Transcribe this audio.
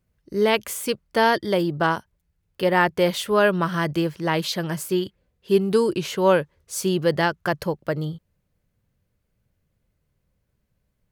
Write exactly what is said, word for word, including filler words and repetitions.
ꯂꯦꯒꯁꯤꯞꯇ ꯂꯩꯕ ꯀꯤꯔꯥꯇꯦꯁꯋꯔ ꯃꯍꯥꯗꯦꯕ ꯂꯥꯏꯁꯪ ꯑꯁꯤ ꯍꯤꯟꯗꯨ ꯏꯁꯣꯔ ꯁꯤꯕꯗ ꯀꯠꯊꯣꯛꯄꯅꯤ꯫